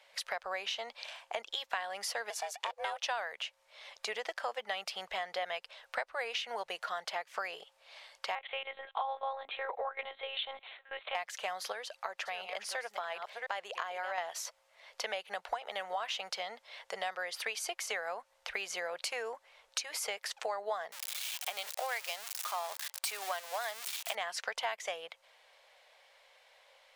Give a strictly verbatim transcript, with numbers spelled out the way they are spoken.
preparation, and e-filing services at no charge. Due to the covid nineteen pandemic, preparation will be contact-free. TaxAid is an all-volunteer organization whose tax counselors are trained and certified by the I R S. To make an appointment in Washington, the number is three six zero, three zero two, two six four one. And in Oregon, call two one one and ask for TaxAid.